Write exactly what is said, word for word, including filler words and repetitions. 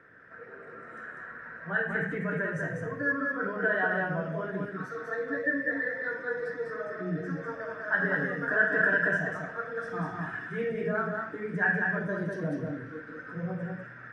one fifty percent size. నూట యాభై only. అదే అదే కరెక్ట్ కరెక్ట్ సార్. దీని మీద ఇవి జాగ్రత్త పడుతుంది చూడండి.